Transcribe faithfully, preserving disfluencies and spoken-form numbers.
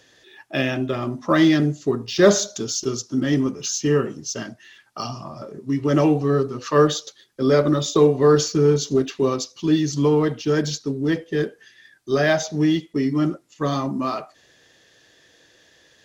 And um, Praying for Justice is the name of the series. And uh, we went over the first eleven or so verses, which was, please, Lord, judge the wicked. Last week, we went from uh,